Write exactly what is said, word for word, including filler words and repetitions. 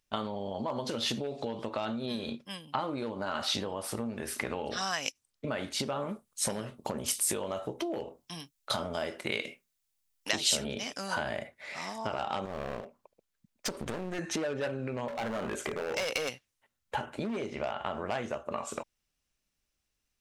あの、まあもちろん志望校とかに合うような指導はするんですけど、はい、今一番その子に必要なことを考えて一緒に、ねうん、はい。だからあのちょっと全然違うジャンルのあれなんですけど、ええ、たイメージはあのライザップなんですよ。